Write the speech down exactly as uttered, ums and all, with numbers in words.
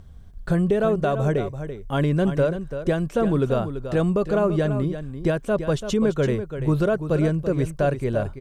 खंडेराव दाभाडे आणि नंतर त्यांचा मुलगा त्र्यंबकराव यांनी त्याचा पश्चिमेकडे गुजरातपर्यंत विस्तार केला.